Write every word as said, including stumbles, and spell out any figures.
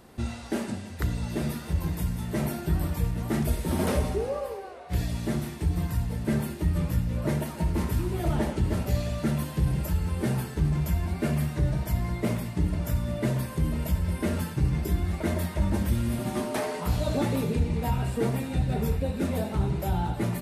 Aku